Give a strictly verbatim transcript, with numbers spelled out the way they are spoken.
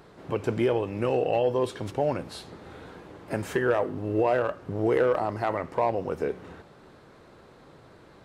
But to be able to know all those components and figure out where, where I'm having a problem with it,